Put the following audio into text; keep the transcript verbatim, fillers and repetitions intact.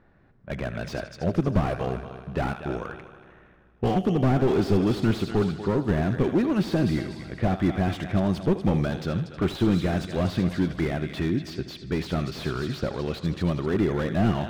Again, that's at open the bible dot org. Well, Open the Bible is a listener-supported program, but we want to send you a copy of Pastor Cullen's book, Momentum, Pursuing God's Blessing Through the Beatitudes. It's based on the series that we're listening to on the radio right now.